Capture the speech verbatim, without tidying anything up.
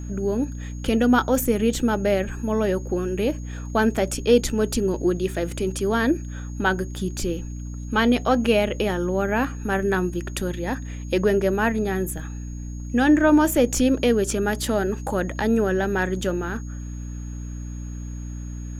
duong' kendo ma oserit maber moloyo kuonde one hundred thirty-eight moting'o udi five hundred twenty-one mag kite mane oger e alwora mar Nam Victoria e gwenge mar Nyanza. Nonro mosetim e weche machon kod anyuola mar joma